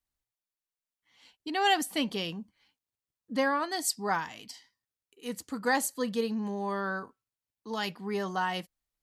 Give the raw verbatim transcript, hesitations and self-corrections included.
You know what I was thinking? They're on this ride. It's progressively getting more like real life.